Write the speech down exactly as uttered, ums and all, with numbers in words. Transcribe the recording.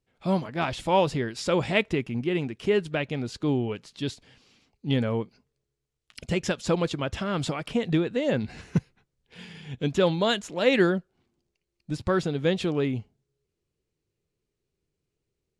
oh my gosh, fall's here. It's so hectic, and getting the kids back into school, it's just, you know, it takes up so much of my time, so I can't do it then. Until months later, this person eventually